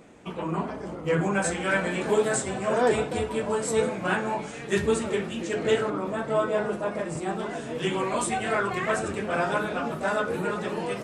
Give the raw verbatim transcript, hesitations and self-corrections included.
¿no? Llegó una señora y me dijo, oiga señor, qué, qué, qué buen ser humano, después de que el pinche perro lo vea, todavía lo está acariciando. Le digo, no señora, lo que pasa es que para darle la patada primero tengo que